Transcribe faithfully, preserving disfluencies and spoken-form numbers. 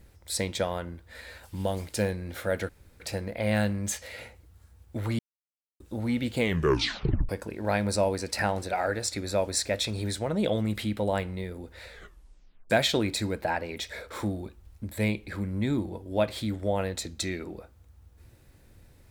Saint John, Moncton, Fredericton, and we we became best quickly. Ryan was always a talented artist. He was always sketching. He was one of the only people I knew, especially too at that age, who they who knew what he wanted to do.